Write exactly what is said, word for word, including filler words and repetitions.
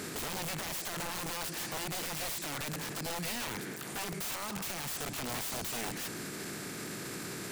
Some of you guys started one of those. Maybe if you started the new a podcast that you listen to.